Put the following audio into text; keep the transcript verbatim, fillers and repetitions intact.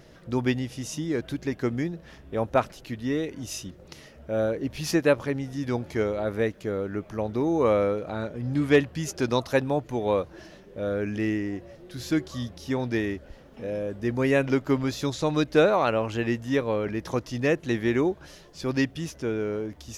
dont bénéficient toutes les communes et en particulier ici. Euh, et puis cet après-midi, donc, euh, avec euh, le plan d'eau, euh, un, une nouvelle piste d'entraînement pour euh, les, tous ceux qui, qui ont des, euh, des moyens de locomotion sans moteur. Alors j'allais dire euh, les trottinettes, les vélos, sur des pistes euh, qui